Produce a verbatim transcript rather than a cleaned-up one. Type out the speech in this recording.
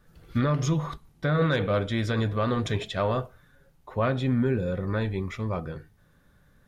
Na brzuch, tę najbardziej zaniedbaną część ciała, kładzie Müller największą wagę.